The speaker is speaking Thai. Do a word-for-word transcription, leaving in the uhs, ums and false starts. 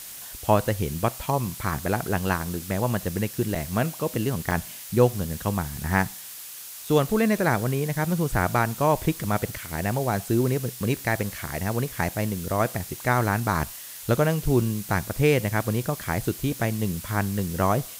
พอจะเห็นบอททอมผ่านไปแล้วลางๆหรือแม้ว่ามันจะไม่ได้ขึ้นแรงมันก็เป็นเรื่องของการโยกเงินกันเข้ามานะฮะส่วนผู้เล่นในตลาดวันนี้นะครับนักทุนสถาบันก็พลิกกลับมาเป็นขายนะเมื่อวานซื้อวันนี้วันนี้กลายเป็นขายนะครับวันนี้ขายไปหนึ่งร้อยแปดสิบเก้าล้านบาทแล้วก็นักทุนต่างประเทศนะครับวันนี้ก็ขายสุทธิไป หนึ่งพันหนึ่งร้อย